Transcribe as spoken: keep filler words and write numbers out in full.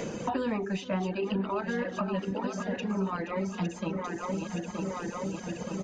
Popular in Christianity in order of the Holy Sepulchre martyrs and saints.